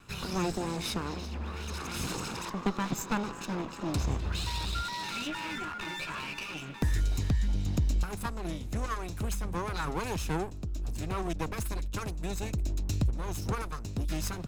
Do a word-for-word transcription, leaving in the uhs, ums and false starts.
Radio Show. The best electronic music. Hi family, you are in Christian Varela Radio Show. As you know, with the best electronic music, the most relevant D Js and